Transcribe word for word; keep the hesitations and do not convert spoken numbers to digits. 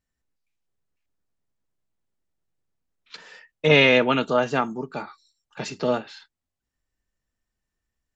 Eh, bueno, todas llevan burka, casi todas.